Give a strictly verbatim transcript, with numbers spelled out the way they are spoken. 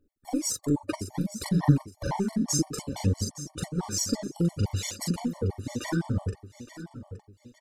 Facebook is used to manage parents and teachers to master English together with Jamboard.